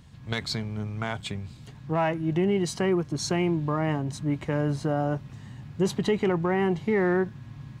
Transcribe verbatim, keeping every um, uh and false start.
mixing and matching. Right, you do need to stay with the same brands because uh, this particular brand here